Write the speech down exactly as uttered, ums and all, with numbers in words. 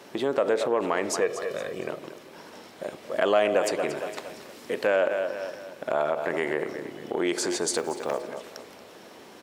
পিছনে তাদের সবার মাইন্ডসেট ইউনো অ্যালাইন্ড আছে কিনা এটা আপনাকে ওই এক্সারসাইজটা করতে হবে।